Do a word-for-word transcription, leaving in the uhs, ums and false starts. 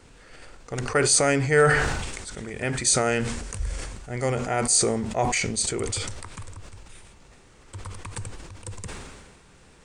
I'm going to create a sign here. It's going to be an empty sign. I'm going to add some options to it.